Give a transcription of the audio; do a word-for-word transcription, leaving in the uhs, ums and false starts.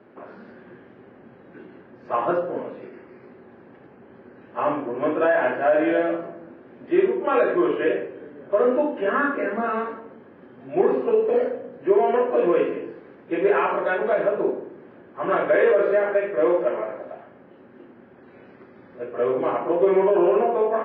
સાહસપૂર્ણ છે. આમ ગુણવંતરાય આચાર્ય જે રૂપમાં લખ્યું છે, પરંતુ ક્યાંક એમાં મૂળ સ્ત્રોતો જોવા મળતો જ હોય છે કે ભાઈ આ પ્રકારનું કઈ હતું. હમણાં ગયે વર્ષે આપણે એક પ્રયોગ કરવાના હતા. પ્રયોગમાં આપણો કોઈ મોટો રોલ નહોતો, પણ